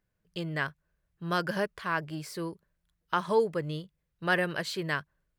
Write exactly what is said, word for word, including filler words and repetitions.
ꯏꯟꯅ ꯃꯒꯙ ꯊꯥꯒꯤꯁꯨ ꯑꯍꯧꯕꯅꯤ, ꯃꯔꯝ ꯑꯁꯤꯅ